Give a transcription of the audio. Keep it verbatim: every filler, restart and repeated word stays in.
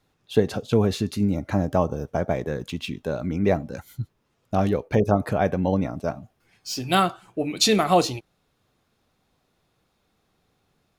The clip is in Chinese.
所以就会是今年看得到的白白的橘橘的明亮的，然后有配上可爱的猫娘这样。是，那我们其实蛮好奇